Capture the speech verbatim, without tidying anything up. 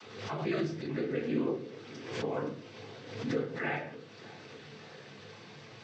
appears in the review for the brand.